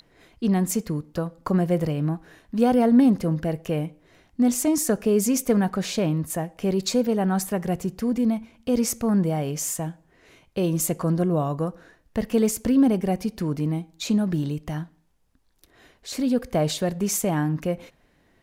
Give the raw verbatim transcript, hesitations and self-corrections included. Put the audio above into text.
Innanzitutto, come vedremo, vi è realmente un perché, nel senso che esiste una coscienza che riceve la nostra gratitudine e risponde a essa, e in secondo luogo, perché l'esprimere gratitudine ci nobilita. Sri Yukteswar disse anche: